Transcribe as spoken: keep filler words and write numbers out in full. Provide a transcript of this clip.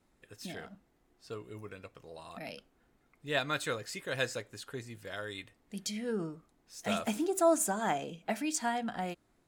That's true. Know. So it would end up with a lot. Right. Yeah, I'm not sure. Like, Secret has, like, this crazy varied They do. Stuff. I, I think it's all Zai. Every time I